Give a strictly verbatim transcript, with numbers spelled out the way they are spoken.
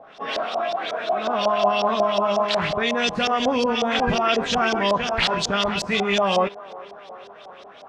بین تموم پرچم و پرچم سیاه